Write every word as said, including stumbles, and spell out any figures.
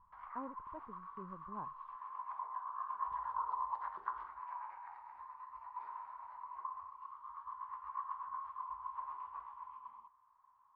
I had expected to see her blush.